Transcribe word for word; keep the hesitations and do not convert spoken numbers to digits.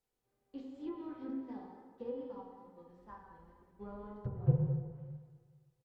If you yourself gave up on the suffering that would grow into